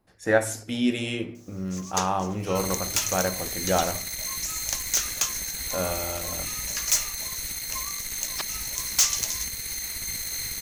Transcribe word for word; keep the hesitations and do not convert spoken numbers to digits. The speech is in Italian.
Se aspiri, mhmm, a un giorno partecipare a qualche gara. Uhm